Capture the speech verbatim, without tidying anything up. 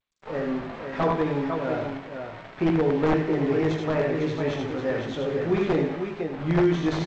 and helping uh, people live into his plan and his mission for them. So if we can, we can use just